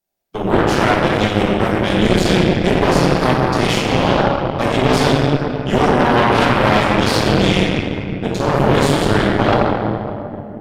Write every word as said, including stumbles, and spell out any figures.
The word trap that you would recommend using, it wasn't confrontational. Like it wasn't, you're wrong, I'm right, listen to me. The tone of voice was very calm.